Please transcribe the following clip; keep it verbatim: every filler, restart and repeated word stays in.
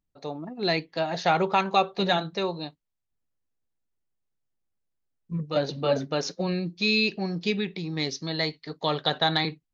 तो मैं लाइक शाहरुख खान को आप तो जानते होंगे। बस बस बस उनकी उनकी भी टीम है इसमें, लाइक कोलकाता नाइट